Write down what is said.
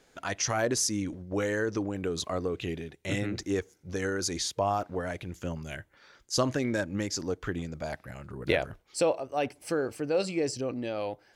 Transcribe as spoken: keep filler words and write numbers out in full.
I try to see where the windows are located and mm-hmm. if there is a spot where I can film there. Something that makes it look pretty in the background or whatever. Yeah. So like for, for those of you guys who don't know,